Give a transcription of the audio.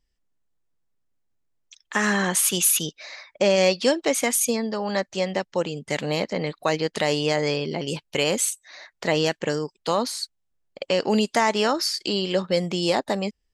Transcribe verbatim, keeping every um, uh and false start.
Ah, sí, sí. Eh, yo empecé haciendo una tienda por internet en el cual yo traía del AliExpress, traía productos eh, unitarios y los vendía también.